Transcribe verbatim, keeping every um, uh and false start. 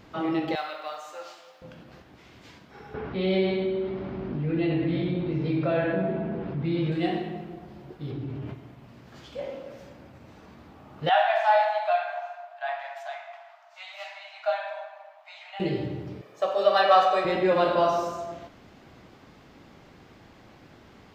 Union क्या हमारे पास A union B is equal to be union ई। ठीक है, left hand side is equal to right hand side, A union B is equal to be union E. Suppose हमारे पास कोई value हमारे पास